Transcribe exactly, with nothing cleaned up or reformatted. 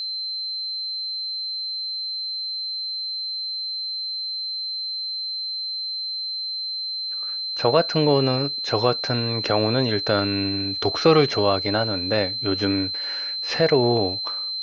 저 같은 거는, 저 같은 경우는 일단 독서를 좋아하긴 하는데 요즘 새로